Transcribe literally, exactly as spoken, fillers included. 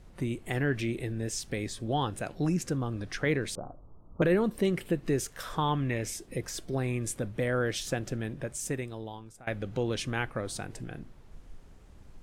the energy in this space wants, at least among the trader side. But I don't think that this calmness explains the bearish sentiment that's sitting alongside the bullish macro sentiment.